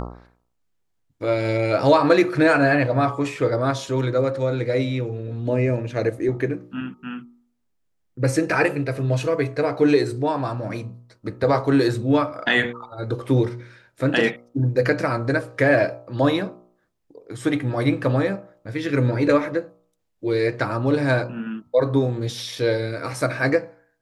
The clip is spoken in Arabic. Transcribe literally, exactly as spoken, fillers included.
فهو عمال يقنعنا يعني، يا جماعه خشوا يا جماعه الشغل دوت هو اللي جاي، والميه ومش عارف ايه وكده. م- م. بس انت عارف انت في المشروع بيتبع كل اسبوع مع معيد، بيتبع كل اسبوع ايوه، مع دكتور. فانت تحس ايوه. ان الدكاتره عندنا في كميه، سوري المعيدين كميه، مفيش غير معيده واحده، وتعاملها م- برضو مش آه، احسن حاجه.